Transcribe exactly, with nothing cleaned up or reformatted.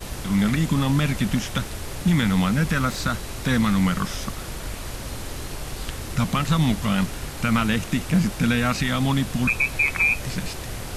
ja liikunnan merkitystä nimenomaan etelässä teemanumerossa. Tapansa mukaan tämä lehti käsittelee asiaa monipuolisesti.